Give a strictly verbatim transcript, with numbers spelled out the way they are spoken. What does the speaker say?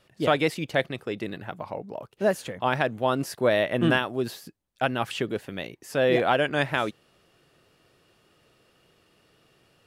Yeah. So I guess you technically didn't have a whole block. That's true. I had one square, and mm. that was enough sugar for me. So yeah. I don't know how...